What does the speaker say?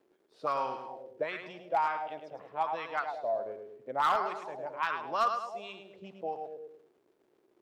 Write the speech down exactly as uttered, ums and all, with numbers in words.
So they deep dive into how they got started. And I always say that I love seeing people